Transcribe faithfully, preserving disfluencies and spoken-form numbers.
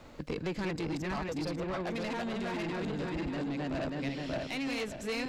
They, they kind of do these. They know how to do these. I mean, they haven't been doing it. It doesn't make that up. Anyways,